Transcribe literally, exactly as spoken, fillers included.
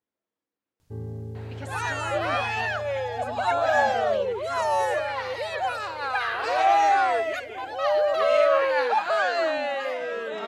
Because storyline is important in building a house.